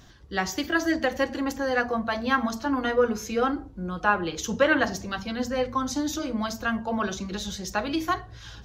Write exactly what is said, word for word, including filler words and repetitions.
Las cifras del tercer trimestre de la compañía muestran una evolución notable, superan las estimaciones del consenso y muestran cómo los ingresos se estabilizan,